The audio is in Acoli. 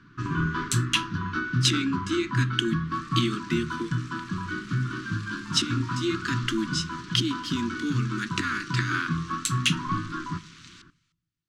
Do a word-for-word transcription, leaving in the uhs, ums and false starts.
Ceng tye ka tuc i odeko. Ceng tye ka tuc ki i kin pol matar tar.